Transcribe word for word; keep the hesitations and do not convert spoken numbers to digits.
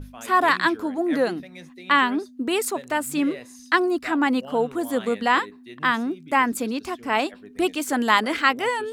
सारा आंखौ बुंदों, आं बे सप्तासिम आंनि खामानिखौ फोजोबोब्ला आं दानसेनि थाखाय भेकेसन लानो हागोन।